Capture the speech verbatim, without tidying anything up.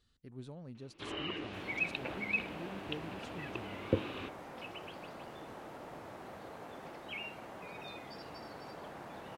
It was only just a screwdriver, just a really, really big screwdriver.